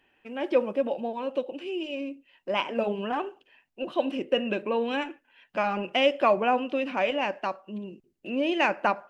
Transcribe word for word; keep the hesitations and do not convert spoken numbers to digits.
Nói chung là cái bộ môn đó tôi cũng thấy lạ lùng lắm, cũng không thể tin được luôn á. Còn ê cầu lông tôi thấy là tập, nghĩ là tập